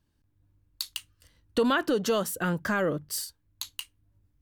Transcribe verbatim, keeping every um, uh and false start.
tomato juice and carrot.